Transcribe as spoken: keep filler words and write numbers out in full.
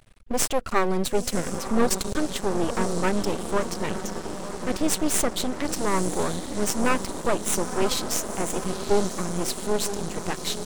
Mister Collins returned most punctually on Monday fortnight, but his reception at Longbourn was not quite so gracious as it had been on his first introduction.